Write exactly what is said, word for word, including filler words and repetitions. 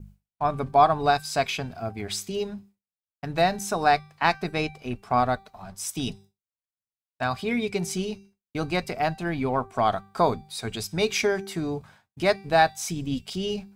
on the bottom left section of your Steam, and then select Activate a Product on Steam. Now here you can see you'll get to enter your product code. So just make sure to get that C D key